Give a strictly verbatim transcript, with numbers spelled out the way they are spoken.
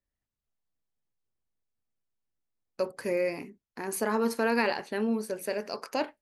اوكي. انا الصراحة بتفرج على افلام ومسلسلات اكتر.